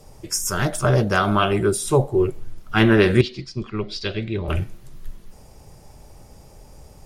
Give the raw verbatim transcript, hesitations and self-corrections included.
Zur Kriegszeit war der damalige Sokol einer der wichtigsten Klubs der Region.